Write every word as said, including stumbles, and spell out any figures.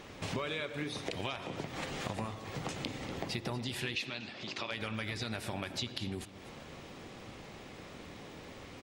Bon allez, à plus. Au revoir. Au revoir. C'est Andy Fleischmann. Il travaille dans le magasin d'informatique qui nous...